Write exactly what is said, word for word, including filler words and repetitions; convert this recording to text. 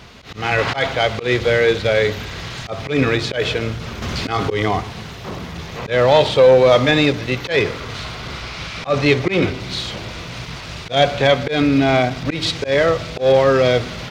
Matter of fact, I believe there is a, a plenary session now going on. There are also uh, many of the details of the agreements that have been uh, reached there or uh,